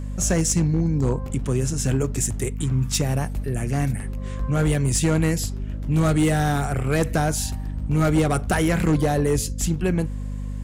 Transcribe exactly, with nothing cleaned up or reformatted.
a ese mundo y podías hacer lo que se te hinchara la gana. No había misiones, no había retas, no había batallas royales, simplemente